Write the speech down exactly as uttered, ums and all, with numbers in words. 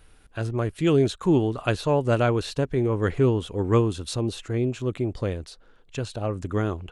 As my feelings cooled, I saw that I was stepping over hills or rows of some strange-looking plants just out of the ground.